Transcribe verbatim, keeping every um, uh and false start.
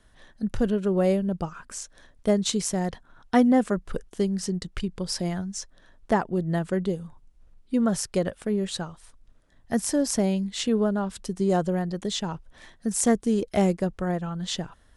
and put it away in a box. Then she said, "I never put things into people's hands. That would never do. You must get it for yourself." And so saying, she went off to the other end of the shop and set the egg upright on a shelf.